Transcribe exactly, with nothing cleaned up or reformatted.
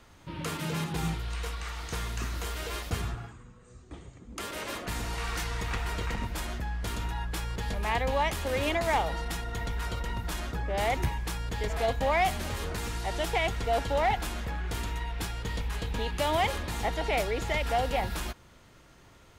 No matter what, three in a row. Good. Just go for it. That's okay. Go for it. Keep going. That's okay. Reset. Go again.